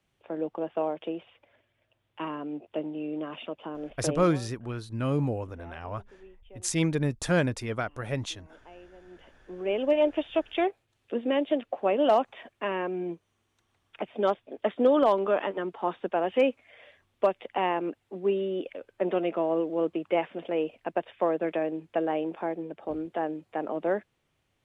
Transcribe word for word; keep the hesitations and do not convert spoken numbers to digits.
for local authorities. Um, the new national plan. I suppose it was no more than an hour. It seemed an eternity of apprehension. Island railway infrastructure was mentioned quite a lot. Um, it's not. It's no longer an impossibility, but um, we in Donegal will be definitely a bit further down the line, pardon the pun, than than other